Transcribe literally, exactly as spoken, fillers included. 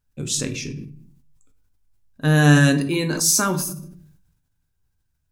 Ostation. And in South